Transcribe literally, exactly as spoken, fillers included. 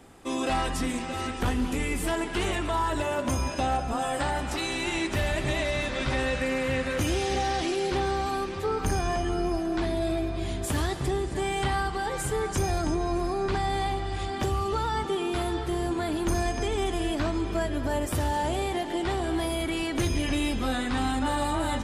कंठी सलके माल मुक्ता फळांची जय देव जय देव तेरा ही नाम पुकारूं मैं साथ तेरा बस चाहूं मैं तू आदि अंत महिमा तेरी हम पर बरसाए रखना मेरी बिगड़ी बनाना।